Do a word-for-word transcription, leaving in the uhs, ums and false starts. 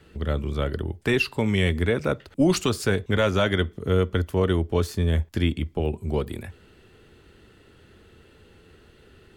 u gradu Zagrebu. Teško mi je gledat u što se grad Zagreb e, pretvorio u posljednje tri i pol godine.